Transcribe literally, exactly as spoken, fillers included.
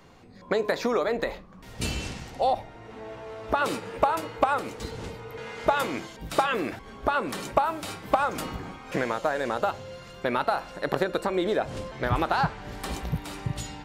Vente, chulo, vente. ¡Oh! ¡Pam! ¡Pam! ¡Pam! ¡Pam! ¡Pam! ¡Pam! ¡Pam! ¡Pam! Me mata, eh, me mata. Me mata. Eh, por cierto, está en mi vida. Me va a matar.